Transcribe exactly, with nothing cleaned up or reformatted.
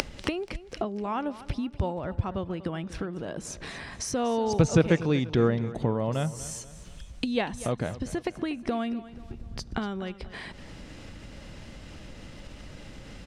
think a lot of people are probably going through this. So specifically okay. during Corona? Yes. Okay. Specifically going, uh, like...